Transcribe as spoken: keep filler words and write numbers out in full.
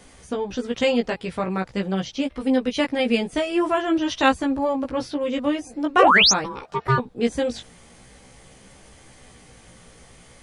są przyzwyczajeni do takiej formy aktywności. Powinno być jak najwięcej i uważam, że z czasem było po prostu ludzie, bo jest no bardzo fajnie. Jestem